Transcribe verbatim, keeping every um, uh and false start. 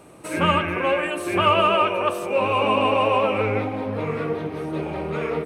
Sacro il sacro suono